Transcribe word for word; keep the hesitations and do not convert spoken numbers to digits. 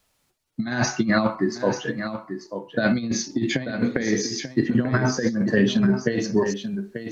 masking out this object. Out this object. That means you train the face. If you don't have segmentation, the face will the face